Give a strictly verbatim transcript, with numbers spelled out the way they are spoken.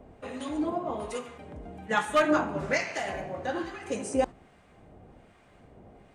De uno a otro, la forma correcta de reportar una emergencia